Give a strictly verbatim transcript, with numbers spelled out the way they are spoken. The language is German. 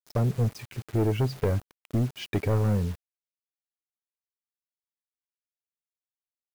Das ist ein enzyklopädisches Werk, die Stickereien.